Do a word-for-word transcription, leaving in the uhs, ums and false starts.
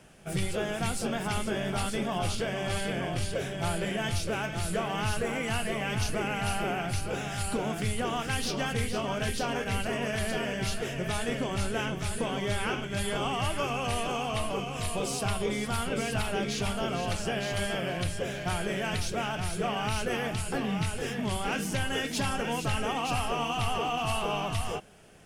رفیق رسم همه بنی هاشم علی اکبر یا علی علی اکبر گفتی یا لشکری داره کردنش ولی کلن بای حمله آقا مستقیما به درک شدن آسه علی اکبر یا علی علی مؤذن کرب و بلا